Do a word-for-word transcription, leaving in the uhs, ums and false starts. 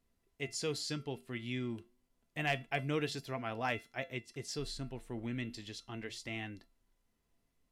it's so simple for you, and I've I've noticed this throughout my life. I it's it's so simple for women to just understand